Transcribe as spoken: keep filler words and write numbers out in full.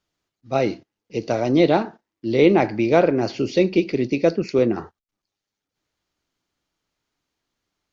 Bai, eta gainera, lehenak bigarrena zuzenki kritikatu zuena.